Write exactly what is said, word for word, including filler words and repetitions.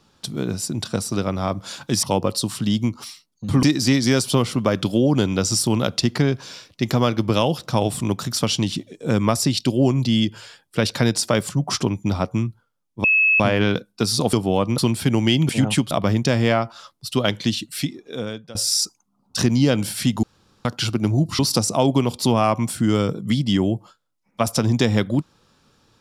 das Interesse daran haben, als Schrauber zu fliegen. Ich sehe das zum Beispiel bei Drohnen. Das ist so ein Artikel, den kann man gebraucht kaufen. Du kriegst wahrscheinlich äh, massig Drohnen, die vielleicht keine zwei Flugstunden hatten, weil das ist oft geworden. So ein Phänomen auf ja. YouTube, aber hinterher musst du eigentlich fi- äh, das trainieren, Figur praktisch mit einem Hubschuss das Auge noch zu haben für Video, was dann hinterher gut